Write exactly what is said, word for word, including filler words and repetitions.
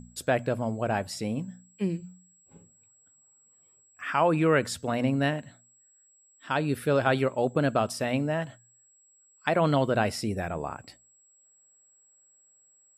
perspective on what I've seen, mm. how you're explaining that, how you feel, how you're open about saying that, I don't know that I see that a lot.